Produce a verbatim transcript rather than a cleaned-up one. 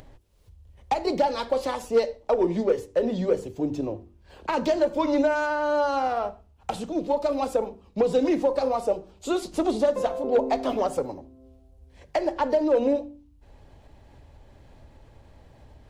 Edi Ghana akosha ase e wo U S any U S fo ntino a Ghana fo nyina asuku fo ka ho asem Mozambique fo ka ho asem so civil society afo e ka ho asem no ene adane omu